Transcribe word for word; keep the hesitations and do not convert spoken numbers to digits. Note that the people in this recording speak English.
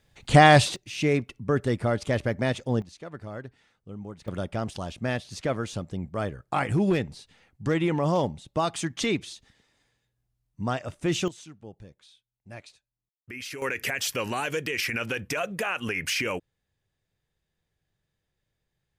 Cast-shaped birthday cards, cashback match, only Discover card. Learn more at discover.com slash match. Discover something brighter. All right, who wins? Brady and Mahomes, Bucs or Chiefs? My official Super Bowl picks. Next. Be sure to catch the live edition of the Doug Gottlieb Show